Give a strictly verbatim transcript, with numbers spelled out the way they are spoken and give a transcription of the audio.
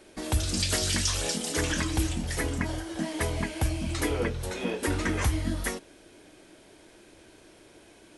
Good, good, good.